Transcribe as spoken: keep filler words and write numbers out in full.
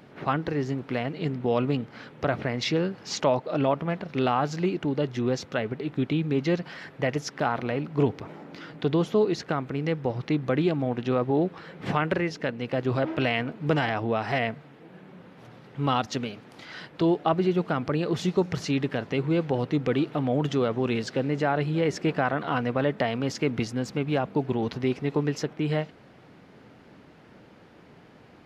fundraising plan involving preferential stock allotment largely to the U S private equity major that is Carlyle Group। तो दोस्तों इस company ने बहुत ही बड़ी amount जो है वो फंड रेज करने का जो है प्लान बनाया हुआ है मार्च में। तो अब ये जो कंपनी है उसी को प्रोसीड करते हुए बहुत ही बड़ी अमाउंट जो है वो रेज करने जा रही है। इसके कारण आने वाले टाइम में इसके बिजनेस में भी आपको ग्रोथ देखने को मिल सकती है।